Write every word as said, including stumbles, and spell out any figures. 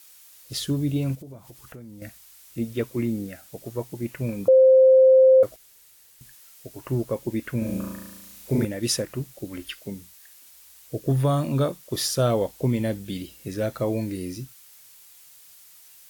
Essuubi ly'enkuba okutonnya lijja kulinnya okuva ku bitundu okutuuka ku bitundu kkumi na bisatu ku buli kikumi. Okuva nga ku ssaawa kkumi na bbiri ez'akawungeezi